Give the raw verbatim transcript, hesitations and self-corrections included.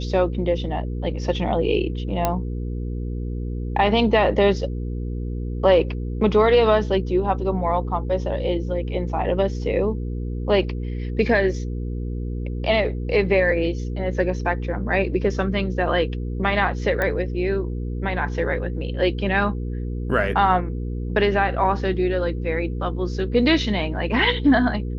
so conditioned at like such an early age, you know? I think that there's like majority of us like do have like a moral compass that is like inside of us too. Like because and it, it varies and it's like a spectrum, right? Because some things that like might not sit right with you might not sit right with me, like, you know? Right. Um, but is that also due to like varied levels of conditioning? Like, I don't know, like